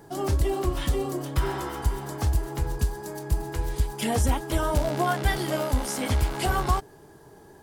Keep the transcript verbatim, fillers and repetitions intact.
Cause I don't wanna lose it. Come on.